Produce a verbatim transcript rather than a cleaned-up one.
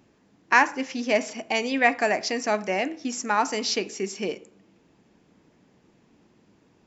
asked if he has any recollections of them he smiles and shakes his head